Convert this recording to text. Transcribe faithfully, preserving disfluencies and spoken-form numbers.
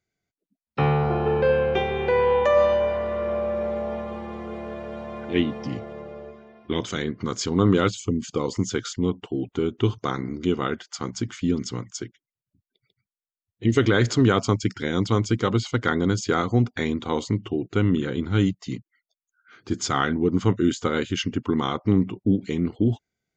Haiti. Laut Vereinten Nationen mehr als fünftausendsechshundert Tote durch Bandengewalt zweitausendvierundzwanzig. Im Vergleich zum Jahr zweitausenddreiundzwanzig gab es vergangenes Jahr rund tausend Tote mehr in Haiti. Die Zahlen wurden vom österreichischen Diplomaten und U N-Hochkommissar